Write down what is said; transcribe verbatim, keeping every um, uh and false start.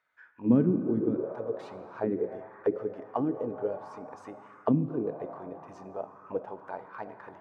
ꯃꯔꯨ ꯑꯣꯏꯕ ꯊꯕꯛꯁꯤꯡ ꯍꯥꯏꯔꯒꯗꯤ ꯑꯩꯈꯣꯏꯒꯤ ꯑꯥꯔꯠ ꯑꯦꯟ ꯀ꯭ꯔꯥꯐꯁꯤꯡ ꯑꯁꯤ ꯑꯃꯨꯛ ꯍꯟꯅ ꯑꯩꯈꯣꯏꯅ ꯊꯤꯖꯤꯟꯕ ꯃꯊꯧ ꯇꯥꯏ ꯍꯥꯏꯅ ꯈꯜꯂꯤ꯫